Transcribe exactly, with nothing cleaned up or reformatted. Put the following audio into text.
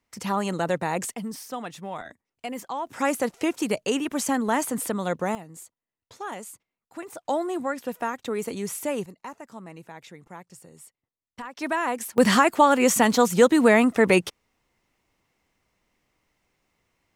Italian leather bags, and so much more. And is all priced at fifty to eighty percent less than similar brands. Plus, Quince only works with factories that use safe and ethical manufacturing practices. Pack your bags with high-quality essentials you'll be wearing for vacation.